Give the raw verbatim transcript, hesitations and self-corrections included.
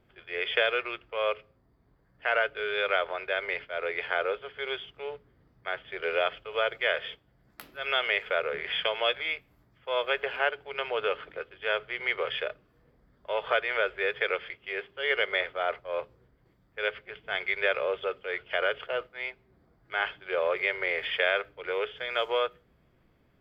توی شهر رودبار، تردد روان در محورهای هراز و فیروزکوه مسیر رفت و برگشت. ضمن محورهای شمالی فاقد هر گونه مداخلت جوی می باشد. آخرین وضعیت ترافیکی سایر محورها ترافیک سنگین در آزادراه کرج غزنین، محدوده آقای مهرشهر، پل حسین آباد،